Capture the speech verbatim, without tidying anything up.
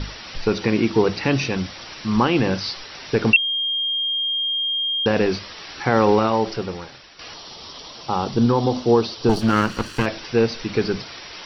So it's going to equal a tension minus the component that is parallel to the ramp. Uh, the normal force does not affect this because it's